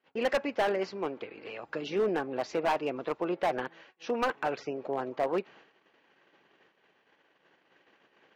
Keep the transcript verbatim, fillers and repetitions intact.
i la capital és Montevideo, que junt amb la seva àrea metropolitana suma el cinquanta-vuit